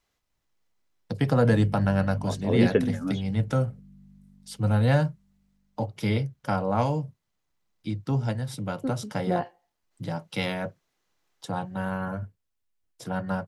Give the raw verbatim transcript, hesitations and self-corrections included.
Tapi kalau dari pandangan aku Oh, sendiri ya, solid nih thrifting Mas. ini tuh sebenarnya oke kalau itu hanya sebatas Mm, kayak Mbak. jaket, celana, celana